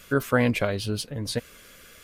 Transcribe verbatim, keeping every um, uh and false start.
franchises and